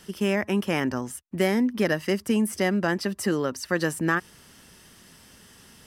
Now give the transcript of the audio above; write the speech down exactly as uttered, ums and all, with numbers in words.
care and candles. Then get a fifteen stem bunch of tulips for just nine.